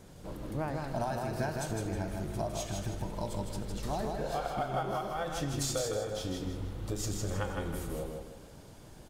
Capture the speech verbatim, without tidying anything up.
Right. And I think that's where we have the clubs kind of put us onto this, right? I, I, I, I actually say, actually, this isn't happening for